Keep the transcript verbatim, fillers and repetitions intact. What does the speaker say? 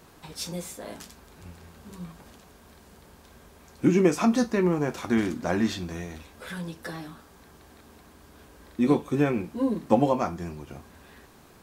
잘 지냈어요. 음. 요즘에 삼재 때문에 다들 난리신데. 그러니까요. 이거 그냥 음. 넘어가면 안 되는 거죠?